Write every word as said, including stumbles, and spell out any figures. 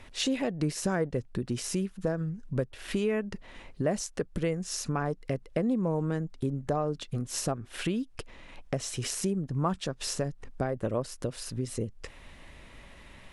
She had decided to deceive them, but feared lest the prince might at any moment indulge in some freak, as he seemed much upset by the Rostovs' visit.